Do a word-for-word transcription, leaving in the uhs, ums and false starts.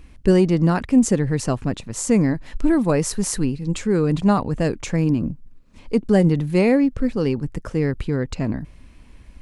Billy did not consider herself much of a singer, but her voice was sweet and true and not without training. It blended very prettily with the clear, pure tenor.